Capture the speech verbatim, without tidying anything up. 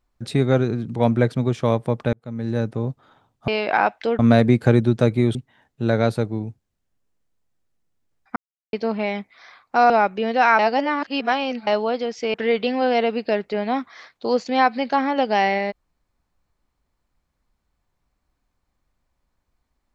अच्छी अगर कॉम्प्लेक्स में कोई शॉप वॉप टाइप का मिल जाए तो ये आप तो हाँ, मैं भी खरीदूँ ताकि उस लगा सकूँ। ये तो है। और आप भी मतलब आप- अगर आपकी बाई है वो जैसे ट्रेडिंग वगैरह भी करते हो ना, तो उसमें आपने कहाँ लगाया है?